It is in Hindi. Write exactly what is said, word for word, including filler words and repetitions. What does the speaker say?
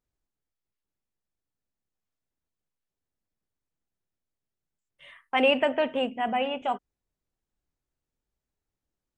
पनीर तक तो ठीक था भाई, ये चॉक।